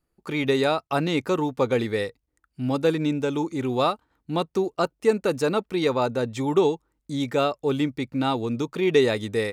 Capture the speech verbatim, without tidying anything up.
ಕ್ರೀಡೆಯ ಅನೇಕ ರೂಪಗಳಿವೆ, ಮೊದಲಿನಿಂದಲೂ ಇರುವ ಮತ್ತು ಅತ್ಯಂತ ಜನಪ್ರಿಯವಾದ ಜೂಡೋ ಈಗ ಒಲಿಂಪಿಕ್ನ ಒಂದು ಕ್ರೀಡೆಯಾಗಿದೆ.